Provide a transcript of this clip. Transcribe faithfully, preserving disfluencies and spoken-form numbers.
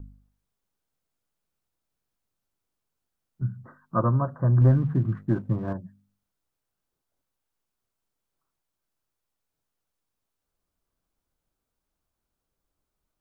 Adamlar kendilerini çizmiş diyorsun yani.